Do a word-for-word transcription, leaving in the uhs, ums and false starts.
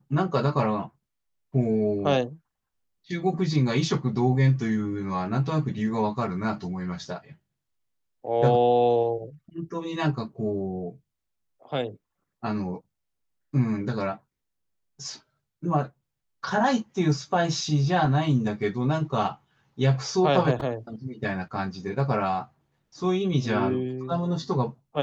なんかだから、こう、はい。中国人が異色同源というのは、なんとなく理由がわかるなと思いました。だからおー。本当になんかこう、はい。あの、うん、だから、すまあ、辛いっていうスパイシーじゃないんだけど、なんか、薬草をはい食べたはいはい。感じみたいな感じで、だから、そういう意味じゃ、あのベトナムの人が、はい。